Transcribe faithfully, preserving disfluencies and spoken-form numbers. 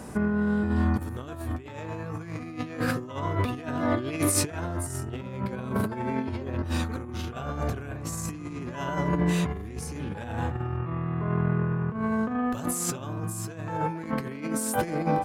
Вновь белые хлопья летят снеговые, кружат россиян веселя. Под солнцем игристым